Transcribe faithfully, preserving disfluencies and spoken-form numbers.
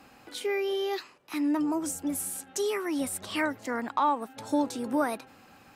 Tree, and the most mysterious character in all of Told You Would.